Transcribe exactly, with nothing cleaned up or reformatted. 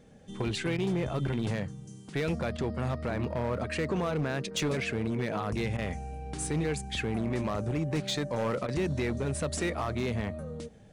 Full श्रेणी में अग्रणी है। प्रियंका चोपड़ा प्राइम और अक्षय कुमार मैच्योर श्रेणी में आगे हैं। सीनियर्स श्रेणी में माधुरी दीक्षित और अजय देवगन सबसे आगे हैं।